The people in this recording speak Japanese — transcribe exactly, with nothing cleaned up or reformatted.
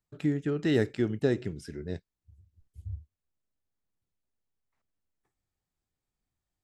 球場で野球を見たい気もするね。